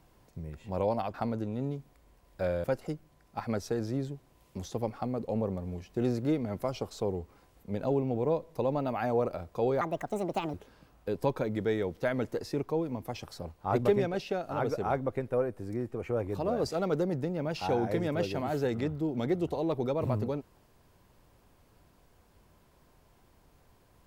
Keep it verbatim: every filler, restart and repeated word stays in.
ماشي. مروان عبد محمد النني، آه فتحي، احمد سيد زيزو، مصطفى محمد، عمر مرموش. تريزيجيه ما ينفعش اخسره من اول مباراه طالما انا معايا ورقه قويه عندك كابتن بتعمل طاقه ايجابيه وبتعمل تاثير قوي، ما ينفعش اخسرها. الكيمياء ماشيه انا بسيبها. عاجبك انت ورقه تريزيجيه تبقى شبه جدا خلاص يعني. انا ما دام الدنيا ماشيه والكيمياء ماشيه معاه زي جده، ما جده تالق وجاب اربع اجوان